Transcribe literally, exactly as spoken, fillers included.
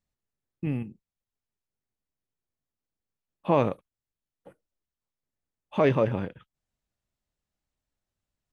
うん。はい。はいはいはい。